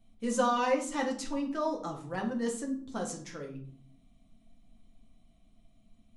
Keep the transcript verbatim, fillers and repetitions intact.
His eyes had a twinkle of reminiscent pleasantry.